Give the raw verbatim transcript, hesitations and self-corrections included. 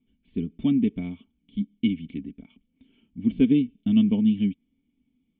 C'est le point de départ qui évite les départs. Vous le savez, un onboarding réussi